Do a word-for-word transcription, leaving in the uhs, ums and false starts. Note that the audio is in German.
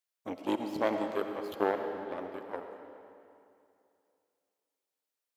und Lebenswandel der Pastoren im Lande auf.